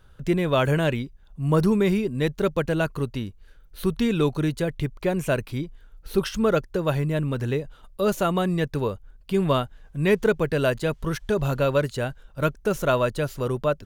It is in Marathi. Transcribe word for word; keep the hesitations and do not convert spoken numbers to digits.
तीव्रगतीने वाढणारी, मधुमेही नेत्रपटलाकृती, सुती लोकरीच्या ठिपक्यांसारखी सूक्ष्म रक्तवाहिन्यांमधले असामान्यत्व किंवा नेत्रपटलाच्या पृष्ठभागावरच्या रक्तस्रावाच्या स्वरूपात